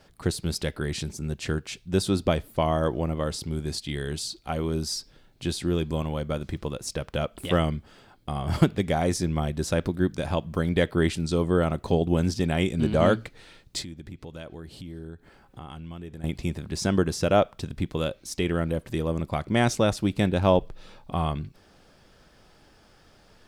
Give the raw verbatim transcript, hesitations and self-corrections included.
Christmas decorations in the church. This was by far one of our smoothest years. I was just really blown away by the people that stepped up yeah. from uh, the guys in my disciple group that helped bring decorations over on a cold Wednesday night in the mm-hmm. dark, to the people that were here uh, on Monday the nineteenth of December to set up, to the people that stayed around after the eleven o'clock mass last weekend to help. Um,